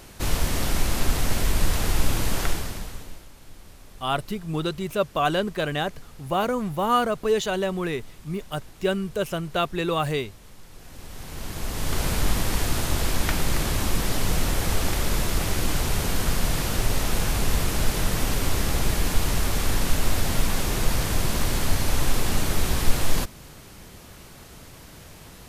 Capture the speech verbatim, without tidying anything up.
आर्थिक मुदतीचं पालन करण्यात वारंवार अपयश आल्यामुळे मी अत्यंत संतापलेलो आहे.